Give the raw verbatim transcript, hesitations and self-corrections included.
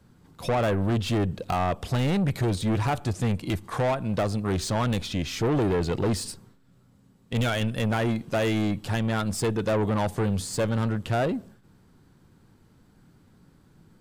quite a rigid uh, plan, because you'd have to think if Crichton doesn't re-sign next year, surely there's at least, you know, and, and they, they came out and said that they were going to offer him seven hundred K.